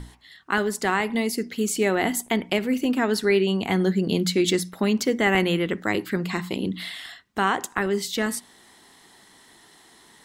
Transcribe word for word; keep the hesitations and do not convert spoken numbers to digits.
I was diagnosed with P C O S, and everything I was reading and looking into just pointed that I needed a break from caffeine. But I was just